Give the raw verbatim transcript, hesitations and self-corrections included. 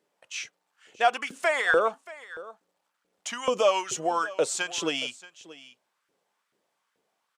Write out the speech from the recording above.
Now, to be fair, two of those were essentially